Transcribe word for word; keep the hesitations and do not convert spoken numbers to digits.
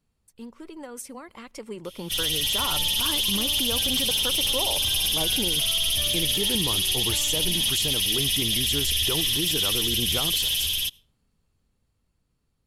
including those who aren't actively looking for a new job, but might be open to the perfect role, like me. In a given month, over seventy percent of LinkedIn users don't visit other leading job sites.